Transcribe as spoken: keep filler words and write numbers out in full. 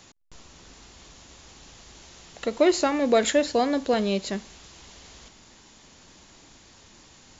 какой самый большой слон на планете